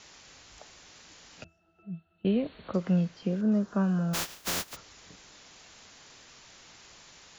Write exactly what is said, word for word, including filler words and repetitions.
И когнитивный помощник.